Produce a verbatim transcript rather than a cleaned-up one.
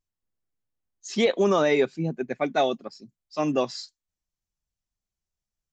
Sí, es uno de ellos, fíjate, te falta otro, sí. Son dos.